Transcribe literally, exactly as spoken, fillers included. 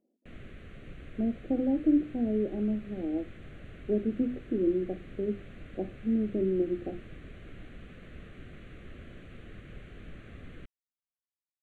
Mae'r coleg yn cau am y haf wedi disgyn felly gallwn ni ddim mynd at.